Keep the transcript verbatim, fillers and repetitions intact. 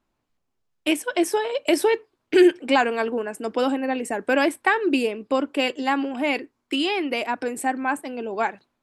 Eso, eso es, eso es, claro, en algunas, no puedo generalizar, pero es también porque la mujer tiende a pensar más en el hogar.